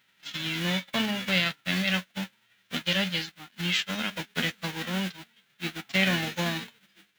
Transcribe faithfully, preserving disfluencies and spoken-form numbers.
nuko nubwo yakwemera ko ugeragezwa ntishobora kukureka burundu bigutera umugongo.